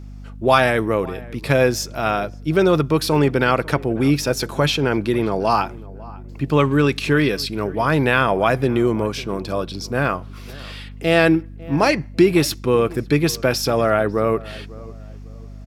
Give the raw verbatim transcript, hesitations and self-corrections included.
why I wrote it, because uh, even though the book's only been out a couple weeks, that's a question I'm getting a lot. People are really curious, you know, why now? Why the new Emotional Intelligence now? And my biggest book, the biggest bestseller I wrote,